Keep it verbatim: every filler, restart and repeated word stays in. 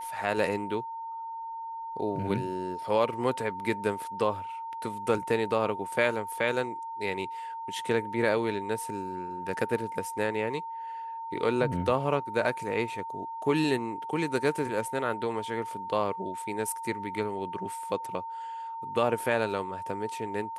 في حالة اندو، مم. والحوار متعب جدا في الظهر، بتفضل تاني ظهرك، وفعلا فعلا يعني مشكلة كبيرة قوي للناس ال- دكاترة الأسنان يعني. يقول لك مم. ظهرك ده أكل عيشك، وكل كل دكاترة الأسنان عندهم مشاكل في الظهر، وفي ناس كتير بيجيلهم غضروف في فترة. الظهر فعلا لو ما اهتمتش ان انت